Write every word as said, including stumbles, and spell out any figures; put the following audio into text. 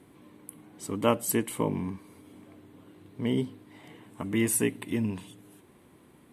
So that's it from me, a basic in